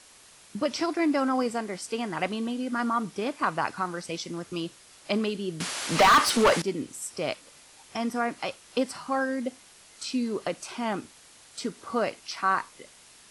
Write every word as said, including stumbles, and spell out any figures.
But children don't always understand that. I mean, maybe my mom did have that conversation with me, and maybe that's what didn't stick. And so I, I, it's hard to attempt to put child,